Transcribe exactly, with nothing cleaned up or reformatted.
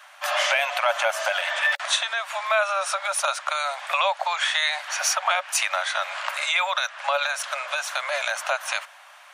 pentru această lege. Cine fumează să găsească locul și să se mai abțină așa. E urât, mai ales când vezi femeile în stație